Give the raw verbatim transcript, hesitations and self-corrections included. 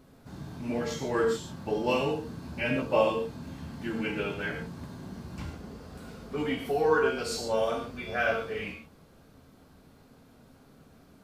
more storage below and above your window there. Moving forward in the salon, we have a